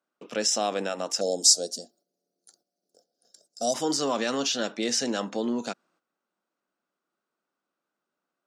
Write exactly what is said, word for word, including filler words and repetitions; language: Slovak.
preslávená na celom svete. Alfonzova vianočná pieseň nám ponúka